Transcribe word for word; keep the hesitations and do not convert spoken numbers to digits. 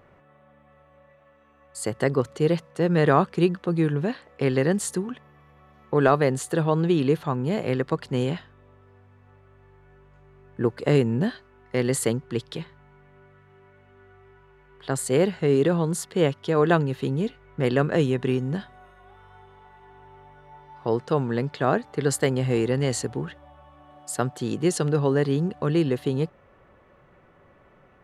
Sett deg godt til rette med rak rygg på gulvet eller en stol, og la venstre hånd hvile i fanget eller på kneet. Lukk øynene eller senk blikket. Plasser høyre hånds peke- og langefinger mellom øyebrynene. Hold tommelen klar til å stenge høyre nesebor, samtidig som du holder ring og lillefinger